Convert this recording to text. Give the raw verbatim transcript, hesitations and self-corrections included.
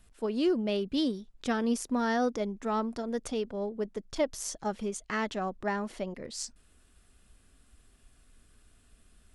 For you, maybe. Johnny smiled and drummed on the table with the tips of his agile brown fingers.